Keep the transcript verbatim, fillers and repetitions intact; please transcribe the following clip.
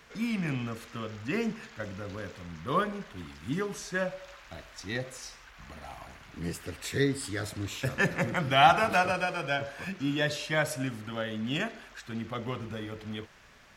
именно в тот день, когда в этом доме появился отец Браун. Мистер Чейз, я смущен. Да, да, да, да, да, да, да. И я счастлив вдвойне, что непогода дает мне